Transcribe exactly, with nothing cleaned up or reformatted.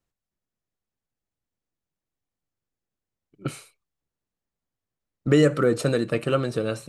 Ve, y aprovechando ahorita que lo mencionaste.